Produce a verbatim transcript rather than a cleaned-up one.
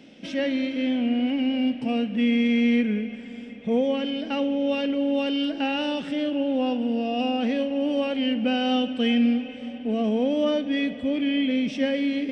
شيء قدير هو الأول والآخر والظاهر والباطن وهو بكل شيء